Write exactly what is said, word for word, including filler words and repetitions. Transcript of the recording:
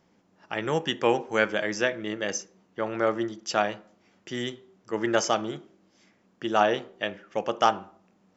I know people who have the exact name as Yong Melvin Yik Chye P Govindasamy Pillai and Robert Tan